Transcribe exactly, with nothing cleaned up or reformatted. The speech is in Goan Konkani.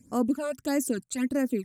अपघात काय सदचें ट्रॅफिक.